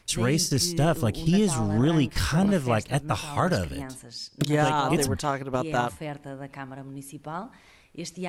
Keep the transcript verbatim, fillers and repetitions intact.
racist stuff. Like he is really kind of like at the heart of it. Yeah, like, they were talking about that.